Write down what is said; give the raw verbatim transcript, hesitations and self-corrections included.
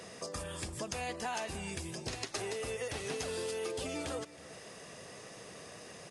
for better living.